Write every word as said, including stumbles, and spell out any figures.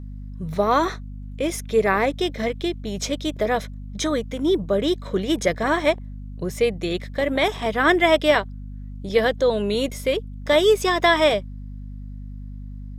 वाह! इस किराये के घर के पीछे की तरफ जो इतनी बड़ी खुली जगह है, उसे देखकर मैं हैरान रह गया। यह तो उम्मीद से कई ज्यादा है।